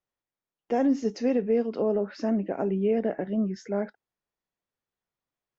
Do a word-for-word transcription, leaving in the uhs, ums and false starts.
Tijdens de Tweede Wereldoorlog zijn de geallieerden erin geslaagd